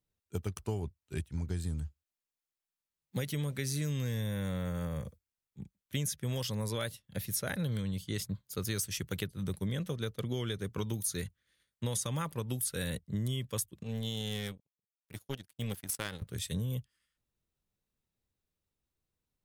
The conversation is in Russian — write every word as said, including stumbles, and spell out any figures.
Это кто вот эти магазины? Эти магазины, в принципе, можно назвать официальными. У них есть соответствующие пакеты документов для торговли этой продукцией. Но сама продукция не, посту... не приходит к ним официально. То есть они